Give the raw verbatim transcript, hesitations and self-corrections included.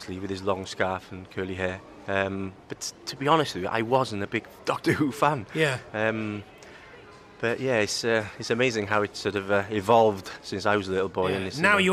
with his long scarf and curly hair. Um, but to be honest with you, I wasn't a big Doctor Who fan. Yeah. Um, but yeah, it's uh, it's amazing how it sort of uh, evolved since I was a little boy. Yeah. And it's, now uh, you